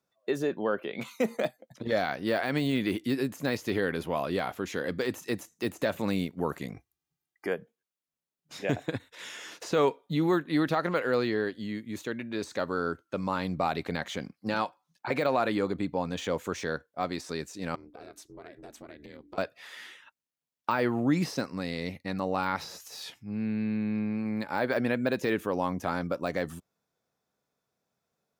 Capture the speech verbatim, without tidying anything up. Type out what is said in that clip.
is it working? yeah. Yeah. I mean, you, it's nice to hear it as well. Yeah, for sure. But it's, it's, it's definitely working. Good. Yeah. So you were, you were talking about earlier, you, you started to discover the mind body connection. Now, I get a lot of yoga people on this show for sure. Obviously it's, you know, that's what I, that's what I do. But I recently in the last, mm, I've, I mean, I've meditated for a long time, but like I've